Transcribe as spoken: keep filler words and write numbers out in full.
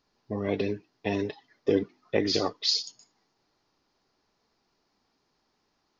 Moradin, and their exarchs.